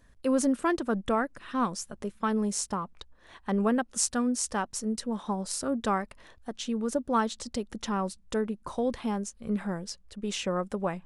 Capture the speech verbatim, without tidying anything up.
It was in front of a dark house that they finally stopped, and went up the stone steps into a hall so dark that she was obliged to take the child's dirty, cold hands in hers to be sure of the way.